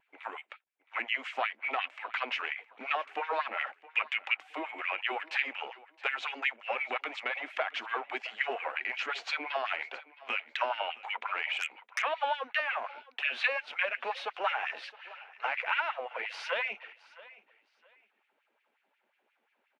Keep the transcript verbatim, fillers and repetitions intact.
Group, when you fight not for country, not for honor, but to put food on your table, there's only one weapons manufacturer with your interests in mind, the Dahl Corporation. Come on down to Zed's Medical Supplies. Like I always say,